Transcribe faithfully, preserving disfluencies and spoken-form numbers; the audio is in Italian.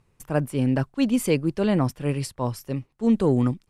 nostra azienda. Qui di seguito le nostre risposte. Punto uno.